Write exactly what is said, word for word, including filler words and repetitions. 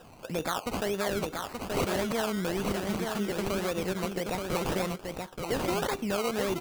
They got the flavor, they got the flavor, you know, maybe the flavor, they didn't make the destination. It feels like no one really